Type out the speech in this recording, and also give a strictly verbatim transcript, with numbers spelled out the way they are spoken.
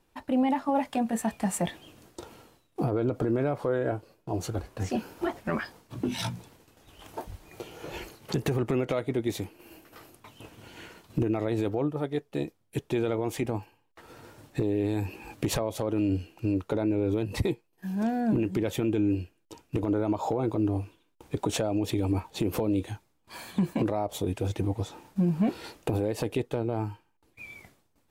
Las primeras obras que empezaste a hacer. A ver, la primera fue... Vamos a sacar esta. Sí, muestra nomás. Este fue el primer trabajito que hice. De una raíz de boldo saqué este, este dragoncito eh, pisado sobre un, un cráneo de duende. Ah. Una inspiración del, de cuando era más joven, cuando escuchaba música más sinfónica, raps y todo ese tipo de cosas. Uh-huh. Entonces ahí saqué esta la...